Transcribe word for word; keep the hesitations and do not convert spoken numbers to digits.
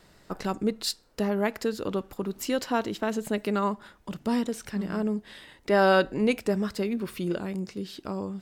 ich glaube, mit directed oder produziert hat, ich weiß jetzt nicht genau, oder beides, keine mhm. Ahnung. Der Nick, der macht ja über viel eigentlich auch.